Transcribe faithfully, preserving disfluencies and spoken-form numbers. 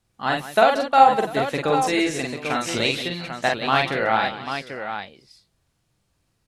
I thought about the difficulties in translation that might arise.